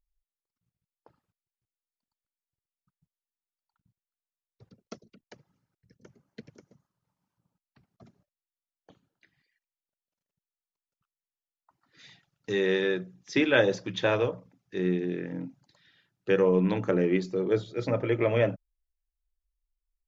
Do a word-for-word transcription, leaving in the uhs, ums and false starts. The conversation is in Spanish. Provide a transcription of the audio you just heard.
Eh, sí la he escuchado, eh, pero nunca la he visto. Es, es una película muy antigua.